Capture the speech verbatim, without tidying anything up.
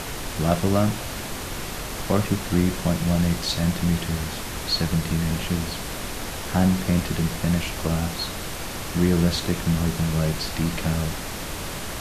Lavilla, forty-three point one eight centimeters, seventeen inches, hand-painted in finished glass, realistic Northern Lights decal.